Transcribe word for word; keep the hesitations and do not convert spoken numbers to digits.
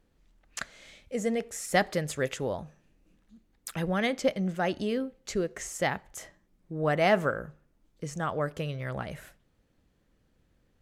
is an acceptance ritual. I wanted to invite you to accept whatever is not working in your life.